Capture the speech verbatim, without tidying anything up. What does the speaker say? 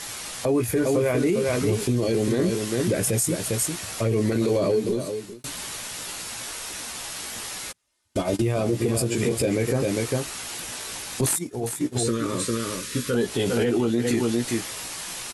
اول فيلم اتفرج عليه هو فيلم ايرون مان، ده اساسي اساسي ايرون مان اللي هو اول جزء. بعديها ممكن مثلا تشوف كابتن امريكا امريكا بصي هو في في طريقتين. الطريقه الاولى اللي انت